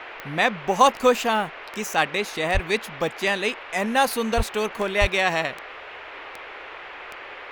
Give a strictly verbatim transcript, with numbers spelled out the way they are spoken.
ਮੈਂ ਬਹੁਤ ਖੁਸ਼ ਹਾਂ ਕਿ ਸਾਡੇ ਸ਼ਹਿਰ ਵਿੱਚ ਬੱਚਿਆਂ ਲਈ ਇੰਨਾ ਸੁੰਦਰ ਸਟੋਰ ਖੋਲ੍ਹਿਆ ਗਿਆ ਹੈ।